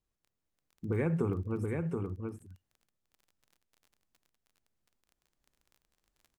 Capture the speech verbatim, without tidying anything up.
بجد ولا بتهزر؟ بجد ولا بتهزر؟